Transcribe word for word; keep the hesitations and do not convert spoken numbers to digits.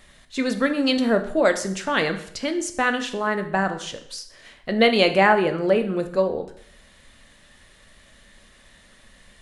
She was bringing into her ports in triumph ten Spanish line of battleships, and many a galleon laden with gold.